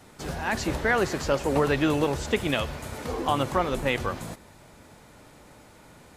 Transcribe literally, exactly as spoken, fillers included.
It's actually fairly successful where they do the little sticky note on the front of the paper.